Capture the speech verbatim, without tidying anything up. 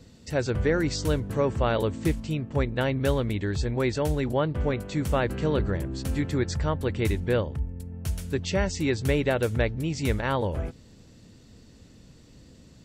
It has a very slim profile of fifteen point nine millimeters and weighs only one point two five kilograms, due to its complicated build. The chassis is made out of magnesium alloy.